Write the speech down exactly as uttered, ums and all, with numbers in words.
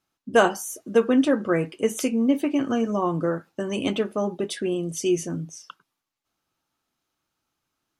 Thus, the winter break is significantly longer than the interval between seasons.